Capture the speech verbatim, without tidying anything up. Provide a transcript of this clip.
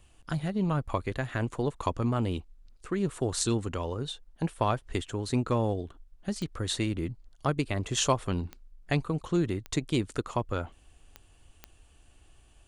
I had in my pocket a handful of copper money, three or four silver dollars, and five pistols in gold. As he proceeded, I began to soften, and concluded to give the copper.